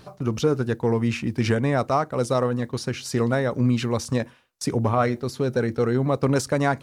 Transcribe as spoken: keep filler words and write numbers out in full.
Dobře, teď jako lovíš i ty ženy a tak, ale zároveň jako seš silnej a umíš vlastně si obhájit to svoje teritorium a to dneska nějak